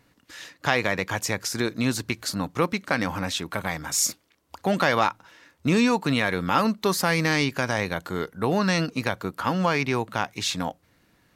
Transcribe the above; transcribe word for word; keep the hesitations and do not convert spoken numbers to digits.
海外で活躍するニュースピックスのプロピッカーにお話を伺います。今回はニューヨークにあるマウントサイナイ医科大学老年医学緩和医療科医師の